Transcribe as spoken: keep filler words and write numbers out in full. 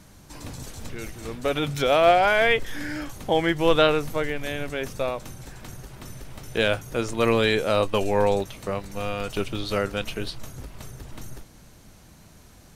Good, because I'm about to die. Homie pulled out his fucking anime stop. Yeah, that's literally uh, the world from uh, JoJo's Bizarre Adventures.